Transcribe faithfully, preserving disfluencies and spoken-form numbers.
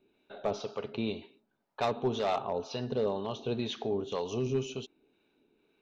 passa per aquí: cal posar al centre del nostre discurs els usos socials.